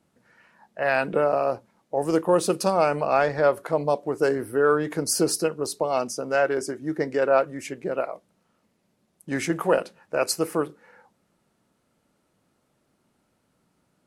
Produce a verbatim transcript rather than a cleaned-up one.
And uh, over the course of time, I have come up with a very consistent response, and that is, if you can get out, you should get out. You should quit. That's the first.